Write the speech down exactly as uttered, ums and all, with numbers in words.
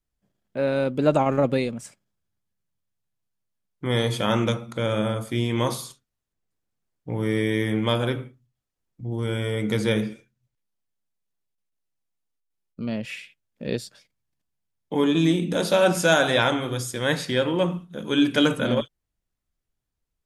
آه، بلاد عربية مثلا. ماشي، عندك آه، في مصر والمغرب والجزائر. ماشي اسأل. قول لي، ده سؤال سهل يا عم، بس ماشي يلا. قول لي ثلاث ألوان. ماشي.